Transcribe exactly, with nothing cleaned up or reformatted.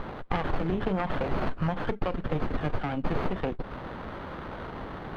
After leaving office, Moss had dedicated her time to civics.